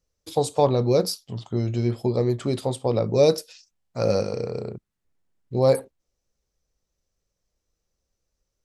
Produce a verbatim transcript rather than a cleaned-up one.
transports de la boîte. Donc, euh, je devais programmer tous les transports de la boîte. Euh, ouais,